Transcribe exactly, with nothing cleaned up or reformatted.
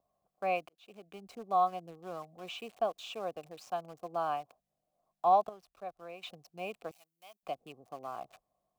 afraid that she had been too long in the room where she felt sure that her son was alive. All those preparations made for him meant that he was alive.